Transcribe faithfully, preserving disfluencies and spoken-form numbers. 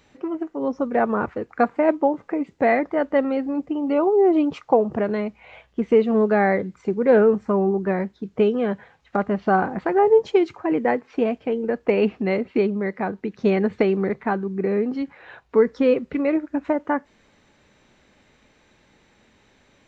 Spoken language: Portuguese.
O que você falou sobre a máfia? O café é bom ficar esperto e até mesmo entender onde a gente compra, né? Que seja um lugar de segurança, um lugar que tenha, de fato, essa, essa garantia de qualidade, se é que ainda tem, né? Se é em mercado pequeno, se é em mercado grande. Porque, primeiro, que o café tá